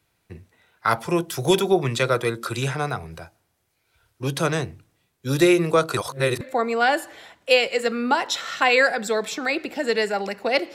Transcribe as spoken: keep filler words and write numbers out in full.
앞으로 두고두고 문제가 될 글이 하나 나온다. 루터는 유대인과 그 formulas, it is a much higher absorption rate because it is a liquid.